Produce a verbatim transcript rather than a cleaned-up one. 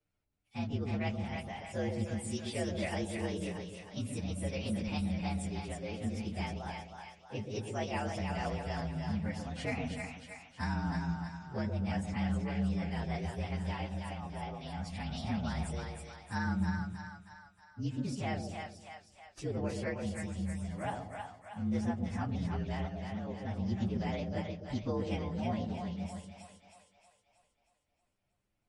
And people can recognize that. So if you can see, show that they're isolated incidents, that they're independent events of each other, it can just be bad luck. If it's like I was talking about with um, universal insurance, um, one thing that was kind of worrying about that is they have guys and all that, and I was trying to analyze it. Um, you can just have two of the worst hurricane seasons in a row. And there's nothing the company can do about it. There's nothing you can do about it, but people get annoyed.